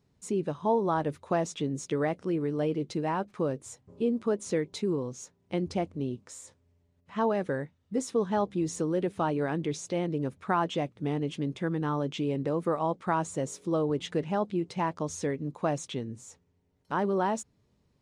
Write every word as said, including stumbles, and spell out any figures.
Receive a whole lot of questions directly related to outputs, inputs or tools, and techniques. However, this will help you solidify your understanding of project management terminology and overall process flow, which could help you tackle certain questions. I will ask